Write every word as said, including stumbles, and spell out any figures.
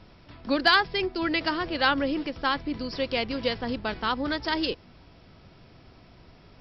गुरदास सिंह तूर ने कहा कि राम रहीम के साथ भी दूसरे कैदियों जैसा ही बर्ताव होना चाहिए।